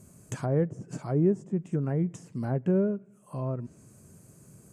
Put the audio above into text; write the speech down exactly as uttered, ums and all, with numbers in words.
highest, highest it unites matter or